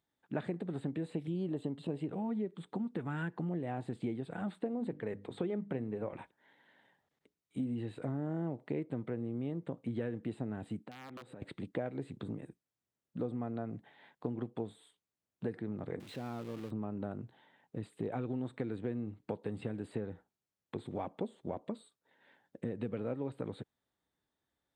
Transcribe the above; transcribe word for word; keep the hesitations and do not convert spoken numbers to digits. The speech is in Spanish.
la gente pues los empieza a seguir, les empieza a decir, oye, pues ¿cómo te va? ¿Cómo le haces? Y ellos, ah, pues tengo un secreto, soy emprendedora. Y dices, ah, ok, tu emprendimiento. Y ya empiezan a citarlos, a explicarles y pues me- los mandan con grupos del crimen organizado, los mandan, este, algunos que les ven potencial de ser pues guapos, guapas. Eh, de verdad, luego hasta los